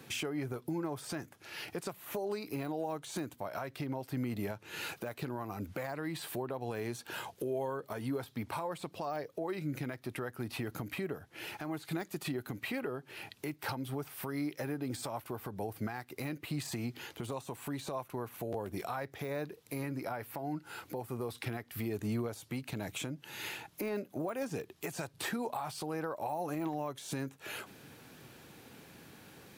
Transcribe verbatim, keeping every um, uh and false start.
show you the Uno Synth. It's a fully analog synth by I K Multimedia that can run on batteries, four double A's, or a U S B power supply, or you can connect it directly to your computer. And when it's connected to your computer, it comes with free editing software for both Mac and P C. There's also free software for the iPad and the iPhone. Both of those connect via the U S B connection. And what is it? It's a two oscillator, all analog synth